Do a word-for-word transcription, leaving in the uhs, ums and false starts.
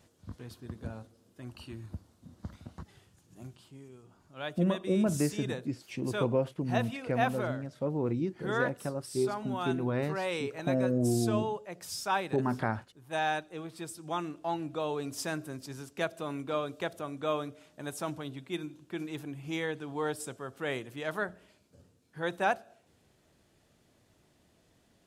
Praise be to God. Thank you. Thank you. Right, uma uma desse estilo so, que eu gosto muito, que é uma das minhas favoritas, é a que ela fez com Kanye West e com so Paul McCartney. That it was just one ongoing sentence, it just kept on going, kept on going, and at some point you couldn't, couldn't even hear the words that were prayed. Have you ever heard that?